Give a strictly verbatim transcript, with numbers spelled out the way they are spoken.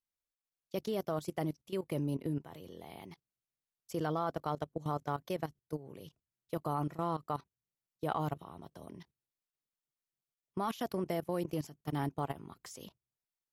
ja kietoo sitä nyt tiukemmin ympärilleen, sillä laatokalta puhaltaa kevättuuli, joka on raaka ja arvaamaton. Masha tuntee vointinsa tänään paremmaksi.